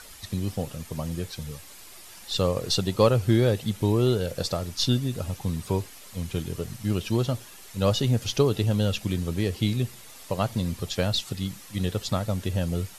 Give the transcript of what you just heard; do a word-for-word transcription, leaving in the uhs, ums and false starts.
en udfordring for mange virksomheder. Så, så det er godt at høre, at I både er startet tidligt og har kunnet få eventuelle nye ressourcer, men også I har forstået det her med at skulle involvere hele forretningen på tværs, fordi vi netop snakker om det her med